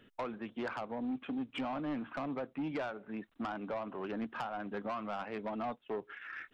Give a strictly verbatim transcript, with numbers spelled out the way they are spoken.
آلودگی هوا میتونه جان انسان و دیگر زیستمندان رو، یعنی پرندگان و حیوانات رو